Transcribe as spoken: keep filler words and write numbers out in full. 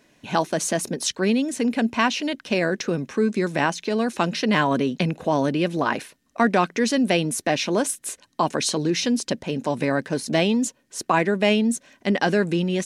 health assessment screenings, and compassionate care to improve your vascular functionality and quality of life. Our doctors and vein specialists offer solutions to painful varicose veins, spider veins, and other venous